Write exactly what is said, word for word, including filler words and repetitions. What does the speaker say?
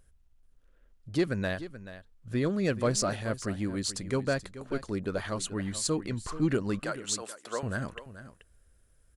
Given that, the only advice I have for you is to go back quickly to the house where you so imprudently got yourself thrown out.